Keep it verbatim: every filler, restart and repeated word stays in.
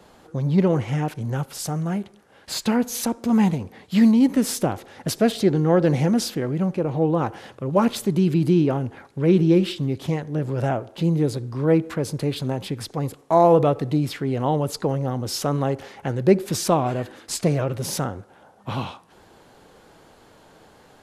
when you don't have enough sunlight, start supplementing. You need this stuff, especially in the northern hemisphere. We don't get a whole lot. But watch the D V D on radiation you can't live without. Jeannie does a great presentation on that. She explains all about the D three and all what's going on with sunlight and the big facade of stay out of the sun. Oh,